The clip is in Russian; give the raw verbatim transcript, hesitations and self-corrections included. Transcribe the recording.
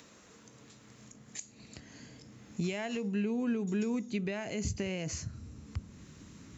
я люблю люблю тебя стс